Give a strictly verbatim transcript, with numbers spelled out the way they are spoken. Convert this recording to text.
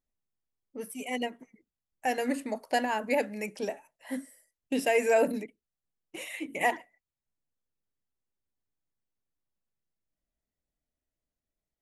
بصي انا انا مش مقتنعة بيها ابنك، لا. مش عايزة اقول لك. يعني